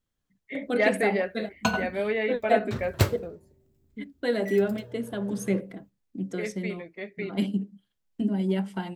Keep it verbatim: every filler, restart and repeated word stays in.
porque Ya sé, estamos ya sé. Ya me voy a ir para tu relati- casa entonces. relativamente estamos cerca, Qué entonces fino, no, qué no fino. hay, no hay afán.